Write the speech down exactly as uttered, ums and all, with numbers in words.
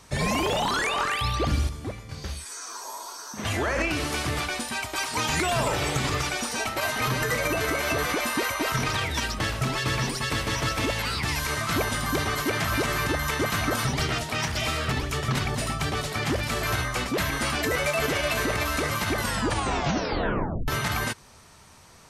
Ready? Go!